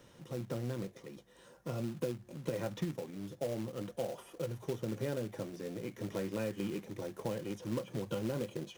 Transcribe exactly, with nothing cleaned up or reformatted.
played dynamically. Um, they they have two volumes, on and off, and of course when the piano comes in, it can play loudly, it can play quietly. It's a much more dynamic instrument.